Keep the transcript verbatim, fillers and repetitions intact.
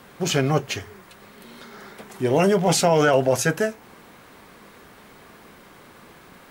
puse noche. Y el año pasado de Albacete,